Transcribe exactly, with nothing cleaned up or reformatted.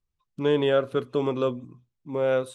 नहीं नहीं यार, फिर तो मतलब मैं